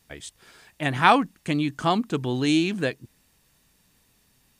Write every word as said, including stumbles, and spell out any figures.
Christ. And how can you come to believe that